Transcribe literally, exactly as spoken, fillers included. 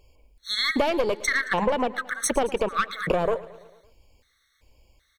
இந்த லெக்சரர் நம்மள மட்டும் பிரின்சிபால் கிட்ட மாட்டிடுறாரோ.